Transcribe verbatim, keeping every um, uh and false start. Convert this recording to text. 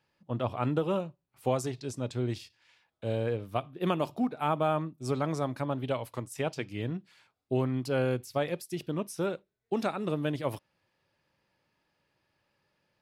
und auch andere. Vorsicht ist natürlich äh, immer noch gut, aber so langsam kann man wieder auf Konzerte gehen. Und äh, zwei Apps, die ich benutze, unter anderem, wenn ich auf